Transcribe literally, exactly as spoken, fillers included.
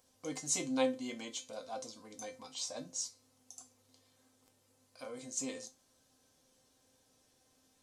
We can see the name of the image, but that doesn't really make much sense. Uh, we can see it's